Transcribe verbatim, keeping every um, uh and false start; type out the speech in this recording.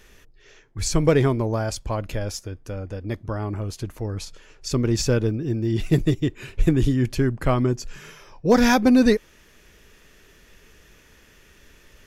With somebody on the last podcast that uh, that Nick Brown hosted for us, somebody said in, in the in the in the YouTube comments, "What happened to the